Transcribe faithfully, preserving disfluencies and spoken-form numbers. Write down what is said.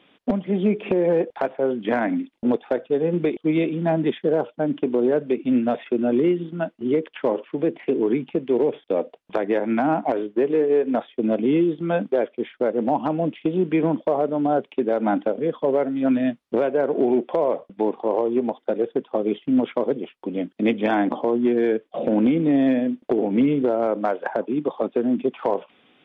اون چیزی که پس از جنگ متفکرین به روی این اندیشه رفتن که باید به این ناسیونالیسم یک چارچوب تئوریک درست داد، وگرنه از دل ناسیونالیسم در کشور ما همون چیزی بیرون خواهد آمد که در منطقه خاورمیانه و در اروپا برهه‌های مختلف تاریخی مشاهدش بودیم، یعنی جنگ‌های خونین قومی و مذهبی به خاطر اینکه چارچوب